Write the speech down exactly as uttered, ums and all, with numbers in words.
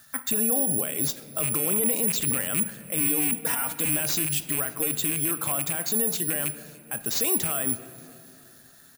to the old ways of going into Instagram, and you'll have to message directly to your contacts in Instagram. At the same time,